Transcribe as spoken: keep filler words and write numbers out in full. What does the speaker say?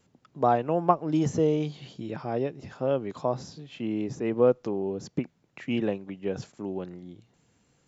but I know Mark Lee say he hired her because she is able to speak three languages fluently